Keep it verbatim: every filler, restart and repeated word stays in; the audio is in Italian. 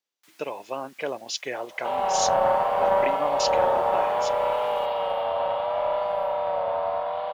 Si trova anche la moschea Al-Khamisa, la prima moschea del paese.